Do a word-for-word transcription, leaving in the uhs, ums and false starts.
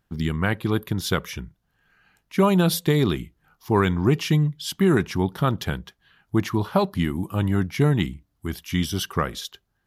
of the Immaculate Conception. Join us daily for enriching spiritual content, which will help you on your journey with Jesus Christ.